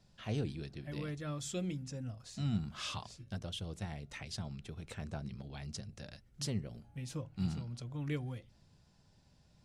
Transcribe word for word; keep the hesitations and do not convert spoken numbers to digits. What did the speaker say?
还有一位对不对？还有一位叫孙明珍老师。嗯，好，那到时候在台上我们就会看到你们完整的阵容。没错，没错，嗯，我们总共六位。